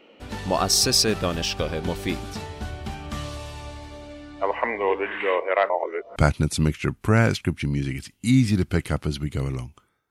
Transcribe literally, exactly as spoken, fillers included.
مؤسس دانشگاه مفید. Patnet's a mixture of prayer, scripture, music. It's easy to pick up as we go along.